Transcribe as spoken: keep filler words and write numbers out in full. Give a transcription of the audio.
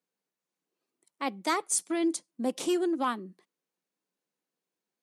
At that sprint, McEwen won.